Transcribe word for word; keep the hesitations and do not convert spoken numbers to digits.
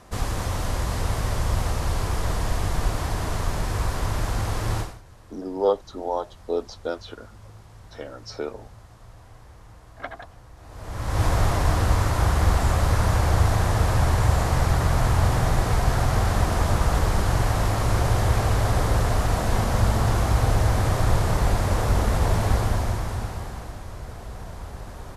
You love to watch Bud Spencer, Terrence Hill.